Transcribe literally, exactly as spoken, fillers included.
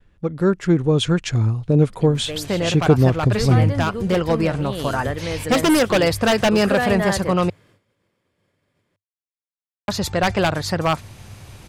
But Gertrude was her child, and of course, she could not complain. Presidenta del gobierno foral. Este miércoles trae también referencias económicas. Se espera que la Reserva